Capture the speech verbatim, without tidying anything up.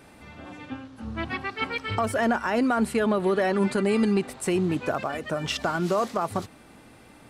Aus einer Einmannfirma wurde ein Unternehmen mit zehn Mitarbeitern. Standort war von